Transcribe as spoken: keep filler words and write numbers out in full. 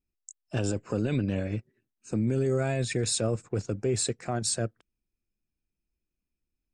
As a preliminary, familiarize yourself with a basic concept